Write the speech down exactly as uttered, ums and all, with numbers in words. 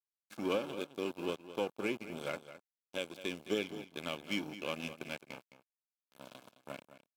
sure that those who are cooperating with us have the same values and our views on international uh, crime.